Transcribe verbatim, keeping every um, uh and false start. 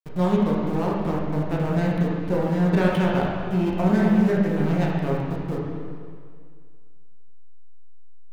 novih postulata u parlamentu to ne odražava i ona je izrazila nekakav